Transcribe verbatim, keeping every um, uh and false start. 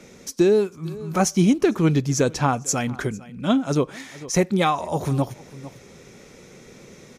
was die Hintergründe dieser Tat sein könnten. Ne? Also es hätten ja auch noch